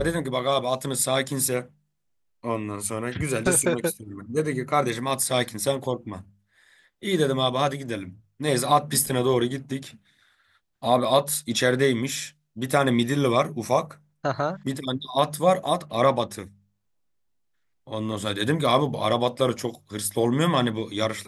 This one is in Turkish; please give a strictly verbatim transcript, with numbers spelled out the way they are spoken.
Dedim ki bak abi atınız sakinse ondan sonra güzelce sürmek istiyorum ben. Dedi ki kardeşim at sakin sen korkma. İyi dedim abi hadi gidelim. Neyse at pistine doğru gittik. Abi at içerideymiş. Bir tane midilli var ufak. Aha. Bir tane at var at arabatı. Ondan sonra dedim ki abi bu arabatları çok hırslı olmuyor mu hani bu yarış